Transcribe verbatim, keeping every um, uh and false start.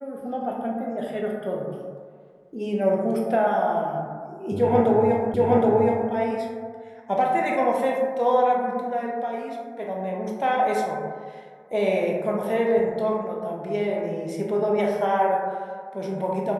Somos bastante viajeros todos y nos gusta, y yo cuando voy, yo cuando voy a un país, aparte de conocer toda la cultura del país, pero me gusta eso, eh, conocer el entorno también, y si puedo viajar pues un poquito